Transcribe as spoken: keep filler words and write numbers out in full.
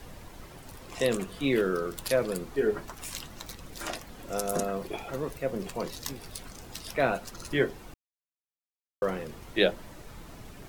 Tim here, Kevin here. Uh, I wrote Kevin twice. Jesus. Scott here. Brian. Yeah.